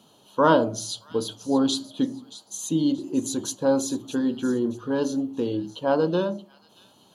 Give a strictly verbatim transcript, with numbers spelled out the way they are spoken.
France was forced to cede its extensive territory in present-day Canada.